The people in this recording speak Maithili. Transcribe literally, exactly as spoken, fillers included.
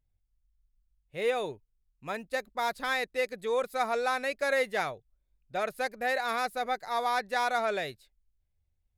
हे यौ, मञ्चक पाछाँ एतेक जोरसँ हल्ला नहि करै जाउ। दर्शक धरि अहाँ सभक आवाज जा रहल अछि।